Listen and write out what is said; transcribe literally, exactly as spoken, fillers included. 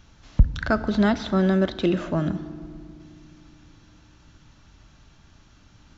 как узнать свой номер телефона